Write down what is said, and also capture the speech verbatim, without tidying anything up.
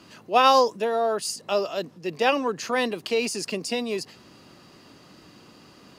While there are uh, uh, the downward trend of cases continues,